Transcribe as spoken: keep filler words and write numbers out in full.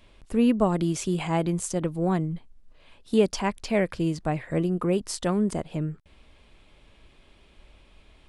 Three bodies he had instead of one. He attacked Heracles by hurling great stones at him.